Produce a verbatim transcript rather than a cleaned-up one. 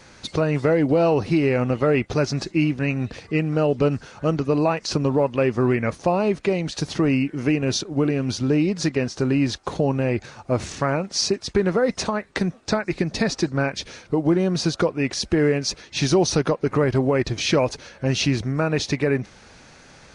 He's playing very well here on a very pleasant evening in Melbourne under the lights on the Rod Laver Arena. Five games to three, Venus Williams leads against Elise Cornet of France. It's been a very tight, con tightly contested match, but Williams has got the experience. She's also got the greater weight of shot, and she's managed to get in